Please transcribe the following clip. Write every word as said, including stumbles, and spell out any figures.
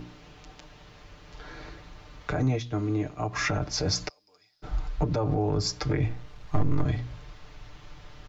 Конечно, мне общаться с тобой удовольствие одной.